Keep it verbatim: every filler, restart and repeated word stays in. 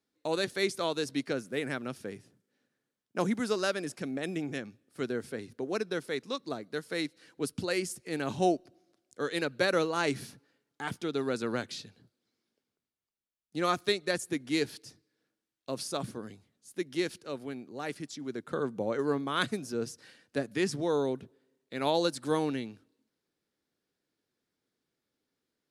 Oh, they faced all this because they didn't have enough faith. No, Hebrews eleven is commending them for their faith. But what did their faith look like? Their faith was placed in a hope or in a better life after the resurrection. You know, I think that's the gift of suffering. It's the gift of when life hits you with a curveball. It reminds us that this world and all its groaning